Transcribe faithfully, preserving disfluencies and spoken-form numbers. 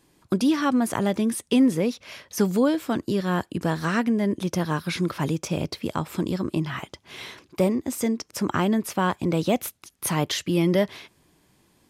Und die haben es allerdings in sich, sowohl von ihrer überragenden literarischen Qualität wie auch von ihrem Inhalt. Denn es sind zum einen zwar in der Jetztzeit spielende,